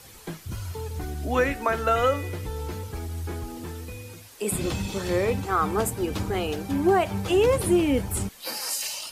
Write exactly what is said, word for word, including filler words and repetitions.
Wait, my love. Is it a bird? Aw, oh, must be a plane. What is it?